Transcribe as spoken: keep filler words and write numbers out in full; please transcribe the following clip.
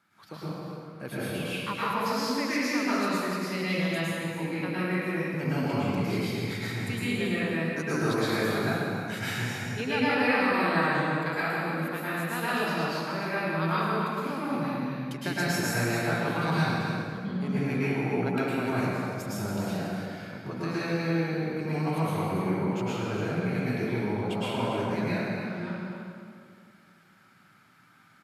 Κοιτάξτε, στα ελληνικά το κανάλι. Είναι λίγο καταπληκτικό στα στρατιά. Οπότε είναι μονόχαρτο λίγο, όπως λέτε, είναι λίγο σπασμό.